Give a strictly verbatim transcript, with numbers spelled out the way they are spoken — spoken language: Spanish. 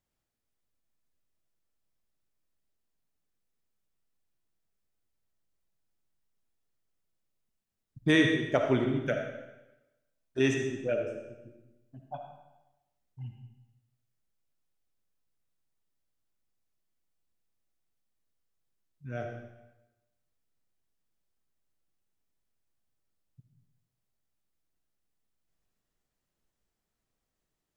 Sí, Capulinita. Sí, sí, sí, claro. Sí, sí, sí. Ya.